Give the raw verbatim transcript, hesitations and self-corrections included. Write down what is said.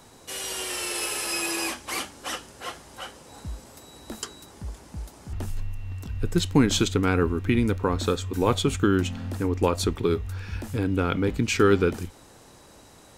At this point, it's just a matter of repeating the process with lots of screws and with lots of glue, and uh, making sure that the